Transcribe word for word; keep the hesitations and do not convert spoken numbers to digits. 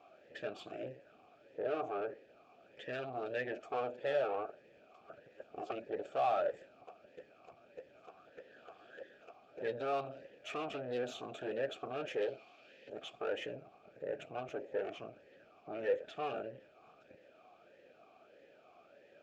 Tail high. Tail high. Tail high. Negative five tail. Negative five. And then changing this into an exponential expression, the exponential function, I have time